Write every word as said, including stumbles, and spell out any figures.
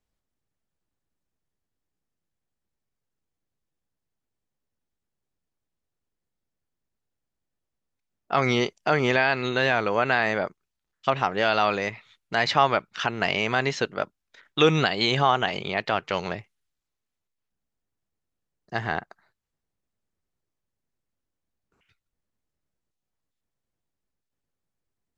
เอางี้เอางี้แล้วกันเราอยากรู้ว่านายแบบคำถามเดียวกับเราเลยนายชอบแบบคันไหนมากที่สุดแบบรุ่นไหนยี่ห้อไหนอย่างเงี้ยเจาะจงเลยอ่ะฮะ